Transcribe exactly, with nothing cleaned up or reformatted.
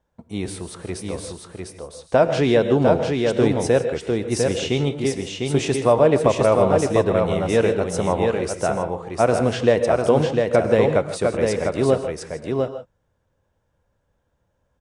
Иисус Христос. Иисус Христос. Также я думал, Также я что, думал и церковь, что и священники, и священники существовали по праву наследования веры от самого Христа, самого Христа. А размышлять о том, когда и как все происходило, происходило